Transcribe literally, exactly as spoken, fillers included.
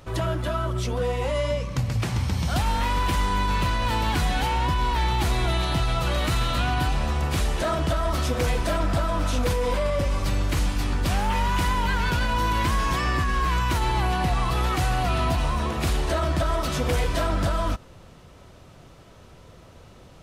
Don't, don't you wait. Oh, don't, don't you wait, don't, don't you wait. Oh, don't, don't you wait, don't, don't.